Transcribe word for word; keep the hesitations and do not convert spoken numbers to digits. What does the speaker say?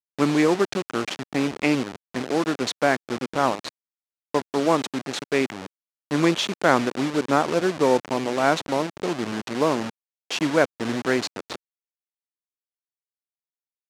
When we overtook her, she feigned anger and ordered us back to the palace. But for once we disobeyed her, and when she found that we would not let her go upon the last long pilgrimage alone, she wept and embraced us.